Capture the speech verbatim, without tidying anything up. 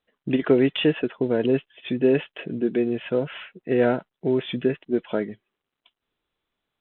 Bilkovice se trouve à à l'est-sud-est de Benešov et à au sud-est de Prague.